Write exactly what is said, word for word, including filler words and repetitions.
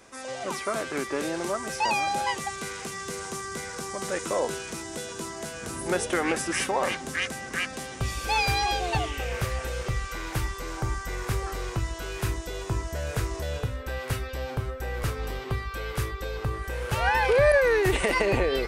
That's right, they're Daddy and the Mummy's son, aren't they? What are they called? Mister and Missus Swan. Yay!